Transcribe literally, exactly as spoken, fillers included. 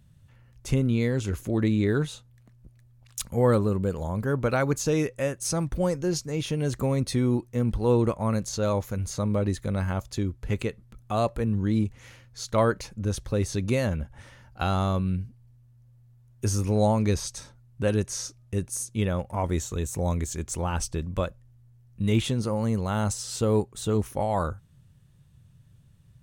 ten years or forty years or a little bit longer. But I would say at some point this nation is going to implode on itself and somebody's going to have to pick it up and restart this place again. Um, this is the longest that it's, it's, you know, obviously it's the longest it's lasted, but nations only last so, so far.